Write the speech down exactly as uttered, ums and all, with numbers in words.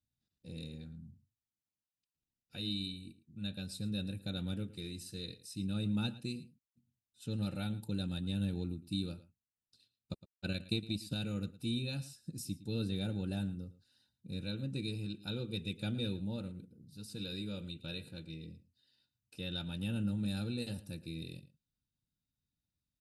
Eh, Hay una canción de Andrés Calamaro que dice, si no hay mate, yo no arranco la mañana evolutiva. ¿Para qué pisar ortigas si puedo llegar volando? Eh, realmente que es el- algo que te cambia de humor. Yo se lo digo a mi pareja que, que a la mañana no me hable hasta que